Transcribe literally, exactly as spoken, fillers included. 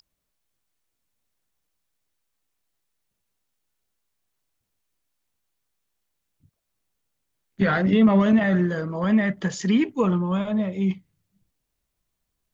يعني ايه موانع ال- موانع التسريب ولا موانع ايه؟